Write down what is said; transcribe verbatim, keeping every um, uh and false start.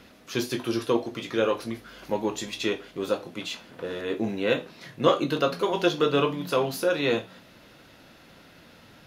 Wszyscy, którzy chcą kupić grę Rocksmith, mogą oczywiście ją zakupić u mnie. No i dodatkowo też będę robił całą serię